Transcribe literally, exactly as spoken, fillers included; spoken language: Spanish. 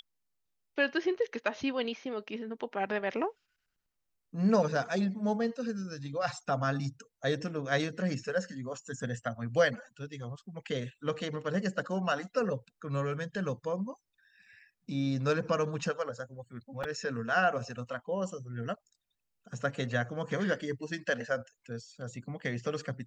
Pero tú sientes que está así buenísimo que dices, no puedo parar de verlo. No, o sea, hay momentos en donde digo hasta malito. Hay otros, lu- hay otras historias que digo, esta historia está muy buena. Entonces, digamos como que lo que me parece que está como malito, lo, normalmente lo pongo y no le paro muchas bolas. O sea, como que me pongo en el celular o hacer otra cosa, bla, bla, bla, hasta que ya como que, oye, aquí me puso interesante. Entonces, así como que he visto los capítulos.